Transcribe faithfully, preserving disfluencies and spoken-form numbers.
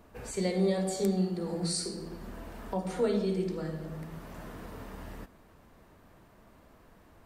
C'est l'ami intime de Rousseau, employé des douanes.